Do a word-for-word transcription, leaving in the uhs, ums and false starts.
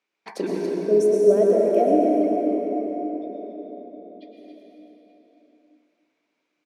To close the blood again.